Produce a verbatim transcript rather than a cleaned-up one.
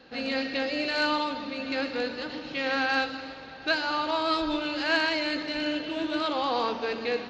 إلى ربك فتخشى فأراه الآية الكبرى فكذب